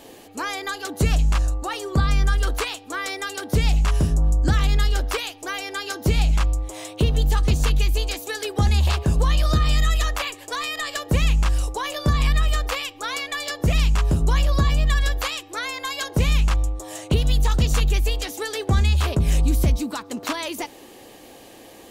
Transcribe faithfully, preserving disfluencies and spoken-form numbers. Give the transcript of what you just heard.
Lying on your dick. Why you lying on your dick? Lying on your dick. Lying on your dick. Lying on your dick. He be talking shit cause he just really wanna hit. Why you lying on your dick? Lying on your dick. Why you lying on your dick? Lying on your dick. Why you lying on your dick? Lying on your dick. He be talking shit cause he just really wanna hit. You said you got them plays that